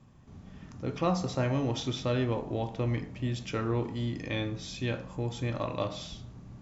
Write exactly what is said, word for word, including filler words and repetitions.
The class assignment was to study about Walter Makepeace Gerard Ee and Syed Hussein Alatas